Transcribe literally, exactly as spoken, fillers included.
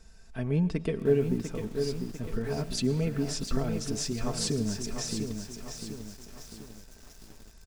I mean to get rid of these hopes, and perhaps you may be surprised to see how soon I succeed.